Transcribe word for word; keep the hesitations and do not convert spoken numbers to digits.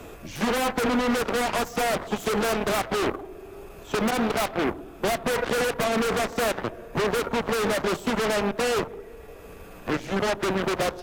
Jurons que nous nous mettrons ensemble sous ce même drapeau, ce même drapeau, drapeau créé par nos ancêtres pour recouvrer notre souveraineté, et jurons que nous débattrons